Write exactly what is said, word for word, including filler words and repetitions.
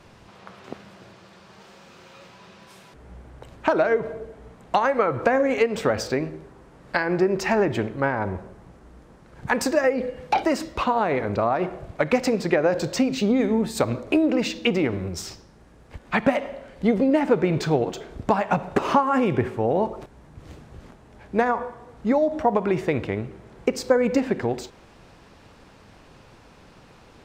Hello, I'm a very interesting and intelligent man. And today, this pie and I are getting together to teach you some English idioms. I bet you've never been taught by a pie before. Now, you're probably thinking it's very difficult